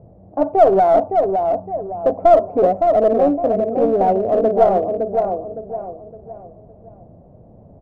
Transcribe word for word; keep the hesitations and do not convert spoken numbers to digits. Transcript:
After a while, after a while, the crowd clears and a man from the scene lying on the ground, on the ground, on the ground.